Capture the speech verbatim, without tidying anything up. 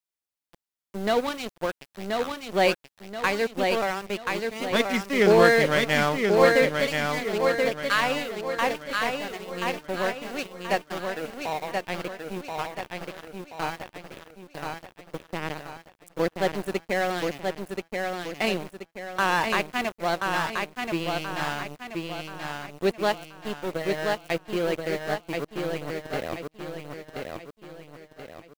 No one is working. No one is like working. No either like either Mikey C is working right now. Mikey C is working right now. Or there's I I I I for working week. That's the working week. That's I'm the that I'm the Sports Legends of the Carolinas. Sports Legends of the Carolinas. Anyway, uh, I kind of love not. I kind of love not being with less people there. With less, I feel like there's less. I feel like there's less. I feel like there's less.